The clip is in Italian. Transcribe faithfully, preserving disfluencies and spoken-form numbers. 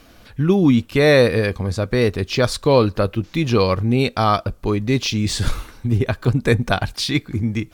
Lui che, eh, come sapete, ci ascolta tutti i giorni, ha poi deciso di accontentarci, quindi